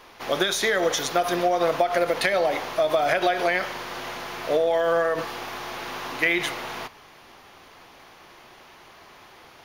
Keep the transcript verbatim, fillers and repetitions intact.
Well, this here, which is nothing more than a bucket of a tail light, of a headlight lamp or gauge